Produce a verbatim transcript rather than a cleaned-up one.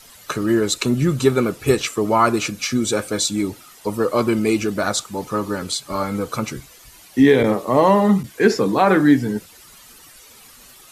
careers, can you give them a pitch for why they should choose F S U over other major basketball programs uh, in the country? Yeah, um, it's a lot of reasons.